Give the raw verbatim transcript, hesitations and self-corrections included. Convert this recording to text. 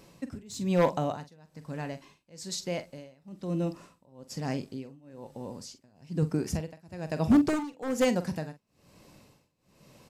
苦しみを味わってこられ、そして本当の辛い思いをひどくされた方々が本当に大勢の方々